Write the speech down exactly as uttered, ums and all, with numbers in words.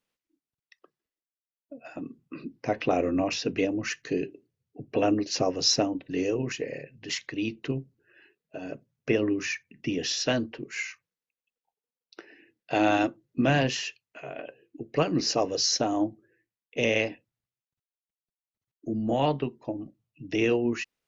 Está claro, nós sabemos que o plano de salvação de Deus é descrito uh, pelos dias santos, uh, mas uh, o plano de salvação é o modo como Deus